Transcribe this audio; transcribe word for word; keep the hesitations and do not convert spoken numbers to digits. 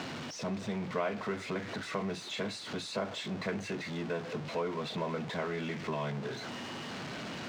Something bright reflected from his chest with such intensity that the boy was momentarily blinded.